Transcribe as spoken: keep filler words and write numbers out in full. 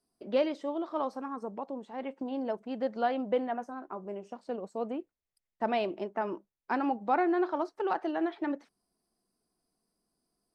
جالي شغل خلاص انا هظبطه، مش عارف مين، لو في ديدلاين بينا مثلا او بين الشخص اللي قصادي، تمام، انت انا مجبره ان انا خلاص في الوقت اللي انا احنا متفقين